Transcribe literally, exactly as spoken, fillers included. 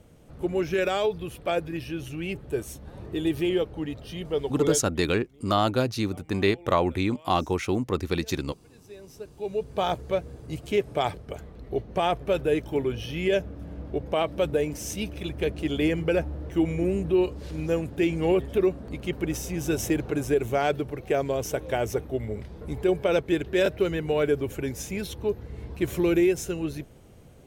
Como geral dos padres jesuítas, ele veio a Curitiba no വ്രതസദ്യകൾ Naga ജീവിതത്തിന്റെ പ്രൗഢിയും ആഘോഷവും പ്രതിഫലിച്ചിരുന്നു. Como papa e que papa? O papa da ecologia, o papa da encíclica que lembra que o mundo não tem outro e que precisa ser preservado porque é a nossa casa comum. Então, para a perpétua memória do Francisco, que floresçam os